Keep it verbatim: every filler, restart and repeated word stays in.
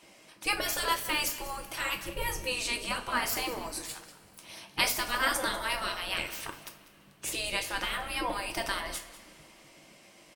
توی مثال فیسبوک ترکیبی از ویژگی‌ها باعث این موضوع شد. استفاده از نام‌های واقعی افراد، چیره شدن روی محیط دانشجو،